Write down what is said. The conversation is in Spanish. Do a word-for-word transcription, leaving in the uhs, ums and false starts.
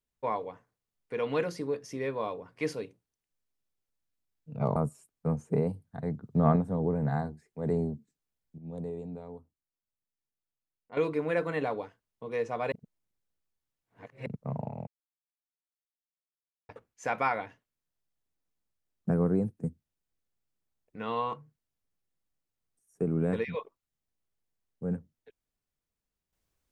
O agua. Pero muero si, bu- si bebo agua. ¿Qué soy? No, s- no sé. algo- No, no se me ocurre nada. Si muere, muere bebiendo agua. Algo que muera con el agua. O que desaparezca. No, Se apaga. la corriente, No. Te lo celular. digo. Bueno.